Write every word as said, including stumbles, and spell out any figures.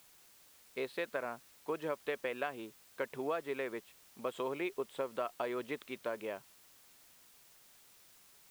ਇਸੇ ਤਰ੍ਹਾਂ ਕੁਝ ਹਫ਼ਤੇ ਪਹਿਲਾਂ ਹੀ ਕਠੂਆ ਜ਼ਿਲ੍ਹੇ ਵਿੱਚ ਬਸੋਹਲੀ ਉਤਸਵ ਦਾ ਆਯੋਜਿਤ ਕੀਤਾ ਗਿਆ।